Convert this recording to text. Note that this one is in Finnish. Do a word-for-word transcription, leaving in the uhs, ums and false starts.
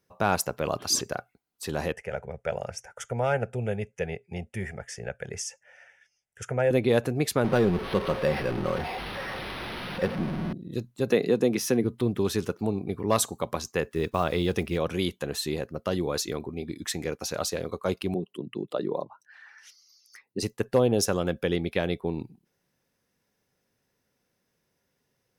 päästä pelata sitä sillä hetkellä, kun mä pelaan sitä, koska mä aina tunnen itteni niin tyhmäksi siinä pelissä. Koska mä jotenkin ajattelin, että miksi mä en tajunnut tota tehdä noin. Et joten, jotenkin se niinku tuntuu siltä, että mun niinku laskukapasiteetti vaan ei jotenkin ole riittänyt siihen, että mä tajuaisin jonkun niinku yksinkertaisen asian, jonka kaikki muut tuntuu tajuavan. Ja sitten toinen sellainen peli, mikä niinku